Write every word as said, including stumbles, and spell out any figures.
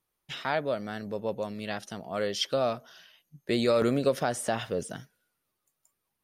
هر بار من با بابام میرفتم آرایشگاه به یارو میگفت از ته بزن.